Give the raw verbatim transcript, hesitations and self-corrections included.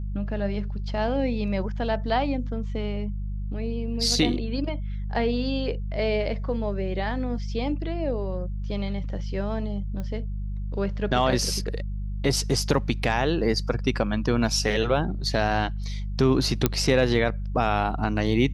nunca lo había escuchado y me gusta la playa, entonces muy, muy bacán. Y Sí, dime, ¿ahí eh, es como verano siempre o tienen estaciones? No sé. ¿O es no, tropical, es, tropical? es, es tropical, es prácticamente una selva. O sea, tú, si tú quisieras llegar a, a Nayarit,